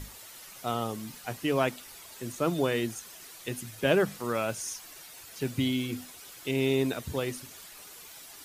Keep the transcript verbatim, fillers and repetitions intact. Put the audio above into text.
Um, I feel like in some ways it's better for us to be in a place